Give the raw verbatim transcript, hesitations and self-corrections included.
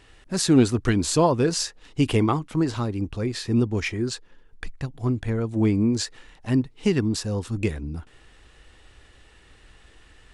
As soon as the prince saw this, he came out from his hiding place in the bushes, picked up one pair of wings, and hid himself again.